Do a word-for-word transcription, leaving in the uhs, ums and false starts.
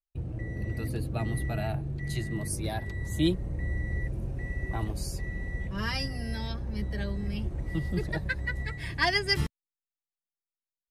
Entonces vamos para chismosear, ¿sí? Vamos. Ay, no, me traumé. Ha de ser